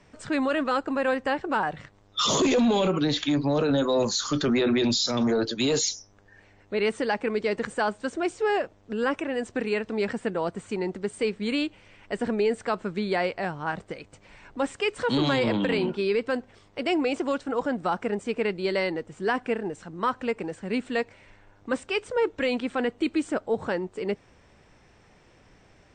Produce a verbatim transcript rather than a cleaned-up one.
Goeiemôre en welkom by Radio Tygerberg. Goeiemôre Brinski, môre net wel goed om weer weer saam met julle te wees. Maar dit is so lekker om met jou te gesels. Het was my so lekker en inspirerend om jou gister daar te sien en te besef, hierdie is 'n gemeenskap vir wie jy 'n hart het. Maar skets gou vir my 'n mm. prentjie, jy weet, want ek dink mense word vanoggend wakker in sekere dele en dit is lekker en dit is gemaklik en dit is gerieflik. Maar skets my 'n prentjie van 'n tipiese oggend en 'n